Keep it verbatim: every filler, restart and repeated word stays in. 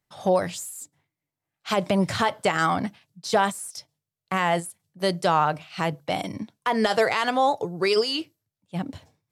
horse had been cut down just as the dog had been. Another animal? Really? Yep.